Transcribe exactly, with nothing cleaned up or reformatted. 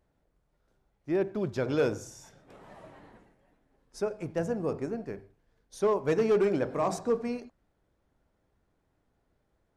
These are two jugglers. So it doesn't work, isn't it? So whether you're doing laparoscopy